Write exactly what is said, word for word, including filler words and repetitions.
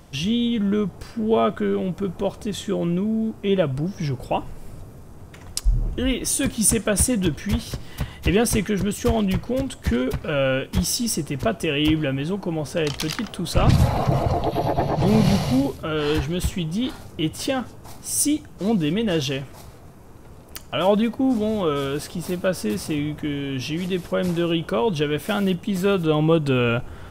le poids qu'on peut porter sur nous et la bouffe, je crois. Et ce qui s'est passé depuis, eh bien, c'est que je me suis rendu compte que euh, ici, c'était pas terrible. La maison commençait à être petite, tout ça. Donc du coup, euh, je me suis dit, et tiens, si on déménageait. Alors du coup, bon, euh, ce qui s'est passé, c'est que j'ai eu des problèmes de record. J'avais fait un épisode en mode... Euh,